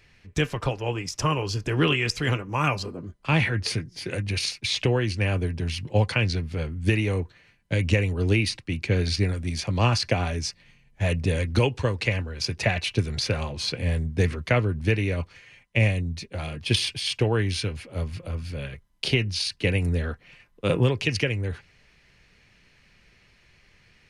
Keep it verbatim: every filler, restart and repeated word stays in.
difficult, all these tunnels, if there really is three hundred miles of them. I heard uh, just stories now. There, there's all kinds of uh, video uh, getting released because, you know, these Hamas guys had uh, GoPro cameras attached to themselves, and they've recovered video and uh, just stories of, of, of uh, kids getting their, uh, little kids getting their